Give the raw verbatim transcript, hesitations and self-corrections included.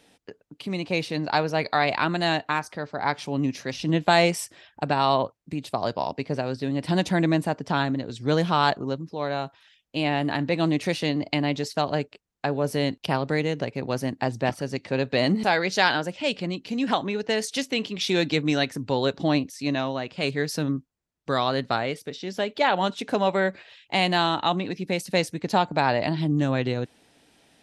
communications, I was like, all right, I'm going to ask her for actual nutrition advice about beach volleyball, because I was doing a ton of tournaments at the time and it was really hot. We live in Florida and I'm big on nutrition. And I just felt like I wasn't calibrated, like it wasn't as best as it could have been. So I reached out and I was like, hey, can you, can you help me with this? Just thinking she would give me like some bullet points, you know, like, hey, here's some broad advice. But she's like, yeah, why don't you come over and uh, I'll meet with you face to face. We could talk about it. And I had no idea.